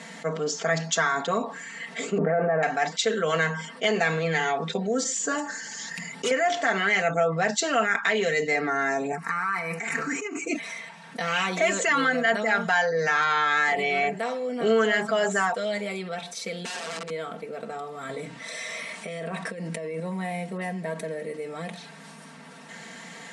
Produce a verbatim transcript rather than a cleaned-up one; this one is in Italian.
proprio stracciato per andare a Barcellona e andammo in autobus. In realtà non era proprio Barcellona, a Lloret de Mar. Ah, ecco. Quindi, ah, io, e siamo andate a ballare. Una, una cosa, storia di Barcellona, quindi no, ricordavo male. Eh, raccontami com'è, com'è andata a Lloret de Mar.